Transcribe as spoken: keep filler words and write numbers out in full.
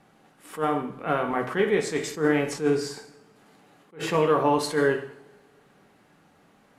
From uh, my previous experiences with shoulder holster,